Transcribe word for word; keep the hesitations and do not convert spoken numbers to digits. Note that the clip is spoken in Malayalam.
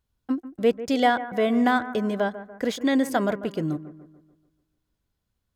വെറ്റില, വെണ്ണ എന്നിവ കൃഷ്ണനു സമർപ്പിക്കുന്നു.